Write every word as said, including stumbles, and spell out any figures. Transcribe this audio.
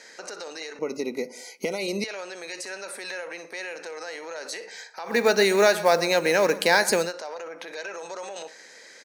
அர்த்தத்தை வந்து ஏற்படுத்தியிருக்கு. ஏன்னா இந்தியாவில் வந்து மிகச்சிறந்த ஃபீல்டர் அப்படின்னு பேர் எடுத்தவர் தான் யுவராஜ். அப்படி பார்த்தா யுவராஜ் பார்த்தீங்க அப்படின்னா ஒரு கேட்சை வந்து தவற விட்டுருக்காரு. ரொம்ப ரொம்ப